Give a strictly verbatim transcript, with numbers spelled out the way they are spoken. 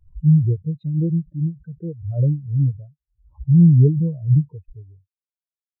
ᱤᱧ ᱡᱚᱛᱚ ᱪᱟᱸᱫᱳ ᱨᱮ ᱛᱤᱱᱟᱹᱜ ᱠᱟᱛᱮ ᱵᱷᱟᱲᱟᱧ ᱮᱢ ᱮᱫᱟ ᱚᱱᱟ ᱧᱮᱞ ᱫᱚ ᱟᱹᱰᱤ ᱠᱚᱥᱴᱚ ᱜᱮᱭᱟ।